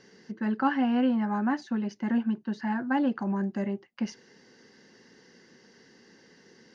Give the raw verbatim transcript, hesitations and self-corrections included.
olid veel kahe erineva mässuliste rühmituse välikomandörid, kes